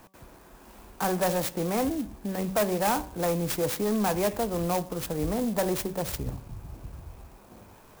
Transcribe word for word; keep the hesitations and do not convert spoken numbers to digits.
El desistiment no impedirà la iniciació immediata d'un nou procediment de licitació.